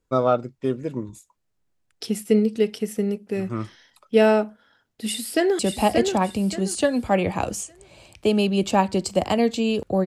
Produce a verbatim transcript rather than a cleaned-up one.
vardık diyebilir miyiz? Kesinlikle, Hı kesinlikle. hı. Ya düşünsene, your pet attracting to a certain part of your house. They may be attracted to the energy or